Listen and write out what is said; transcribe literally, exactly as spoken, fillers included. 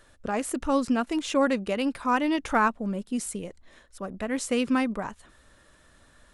But I suppose nothing short of getting caught in a trap will make you see it, so I'd better save my breath.